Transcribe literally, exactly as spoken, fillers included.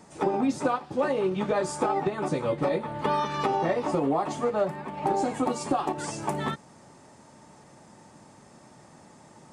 When we stop playing, you guys stop dancing, okay? Okay, so watch for the, listen for the stops.